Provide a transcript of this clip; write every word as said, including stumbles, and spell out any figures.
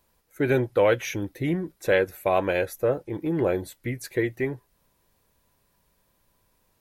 Für den deutschen Teamzeitfahrmeister im Inline-Speedskating